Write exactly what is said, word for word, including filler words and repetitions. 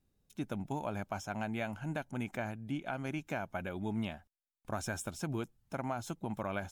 ditempuh oleh pasangan yang hendak menikah di Amerika pada umumnya. Proses tersebut termasuk memperoleh